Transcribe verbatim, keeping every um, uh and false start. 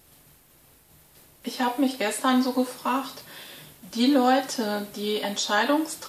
Ich habe mich gestern so gefragt, die Leute, die Entscheidungsträger